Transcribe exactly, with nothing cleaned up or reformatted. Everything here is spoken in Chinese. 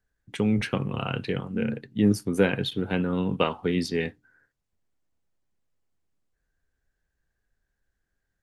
忠诚啊这样的因素在，是不是还能挽回一些？